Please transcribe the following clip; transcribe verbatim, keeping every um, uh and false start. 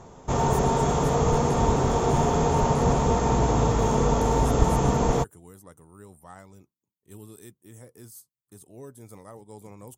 Where it's like a real violent. It was it it ha, it's its origins and a lot of what goes on in those